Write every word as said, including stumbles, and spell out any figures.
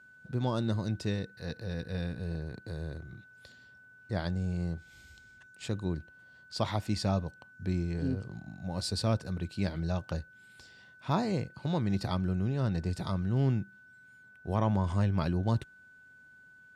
بما أنه أنت آآ آآ آآ يعني شو أقول صحفي سابق بمؤسسات أمريكية عملاقة، هاي هم من يتعاملون ويانا دي يتعاملون ورا ما هاي المعلومات